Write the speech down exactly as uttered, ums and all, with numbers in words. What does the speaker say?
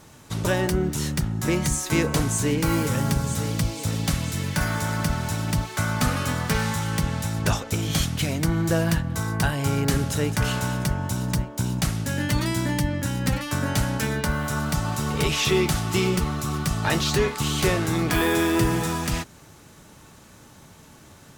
Brennt, bis wir uns sehen. Doch ich kenn da einen Trick. Ich schick dir ein Stückchen Glück.